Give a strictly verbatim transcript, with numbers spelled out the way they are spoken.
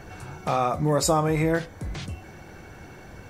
Uh, Murasame here.